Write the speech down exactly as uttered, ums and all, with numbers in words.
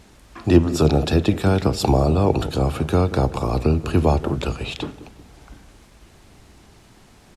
Neben seiner Tätigkeit als Maler und Grafiker gab Radl Privatunterricht.